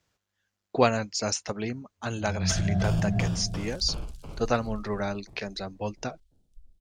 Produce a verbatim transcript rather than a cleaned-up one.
Quan ens establim en la gracilitat d'aquests dies, tot el món rural que ens envolta